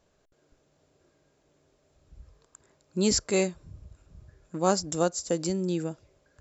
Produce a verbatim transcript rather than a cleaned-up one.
низкая ваз двадцать один нива